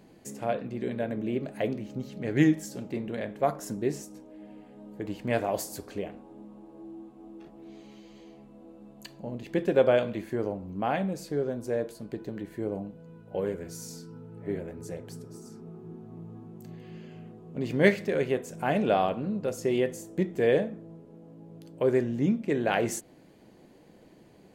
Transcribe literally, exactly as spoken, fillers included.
halten, die du in deinem Leben eigentlich nicht mehr willst und denen du entwachsen bist, für dich mehr rauszuklären. Und ich bitte dabei um die Führung meines höheren Selbst und bitte um die Führung eures höheren Selbstes. Und ich möchte euch jetzt einladen, dass ihr jetzt bitte eure linke Leiste